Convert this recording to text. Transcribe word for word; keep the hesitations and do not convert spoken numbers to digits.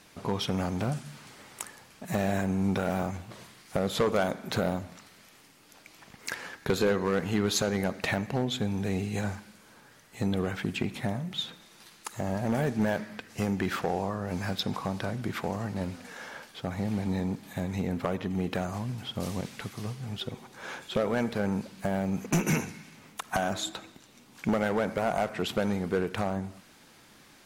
Ghosananda, and uh, uh, so that because uh, there were he was setting up temples in the uh, in the refugee camps, and I had met him before and had some contact before, and then saw him, and then and he invited me down, so I went and took a look, and so so I went and and asked when I went back after spending a bit of time